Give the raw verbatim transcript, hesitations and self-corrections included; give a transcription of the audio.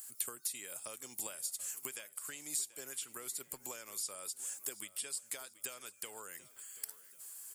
tortilla, hug and blessed, with that creamy spinach and roasted poblano sauce that we just got done adoring.